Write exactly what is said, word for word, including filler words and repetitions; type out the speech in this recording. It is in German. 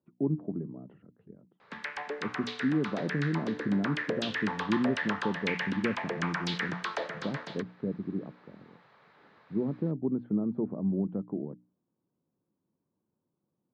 unproblematisch erklärt. Es bestehe weiterhin ein Finanzbedarf des Bundes nach der deutschen Wiedervereinigung und das rechtfertige die Abgabe. So hat der Bundesfinanzhof am Montag geurteilt.